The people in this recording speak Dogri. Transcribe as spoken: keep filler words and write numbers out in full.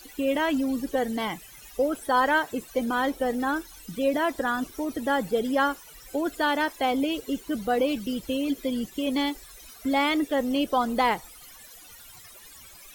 केह्ड़ा यूज करना ऐ, ओह् सारा इस्तेमाल करना। जेह्ड़ा ट्रांसपोर्ट दा जरिया ओह् सारा पैह्‌ले इक बड़े डिटेल तरीके नै प्लैन करने पौंदा ऐ।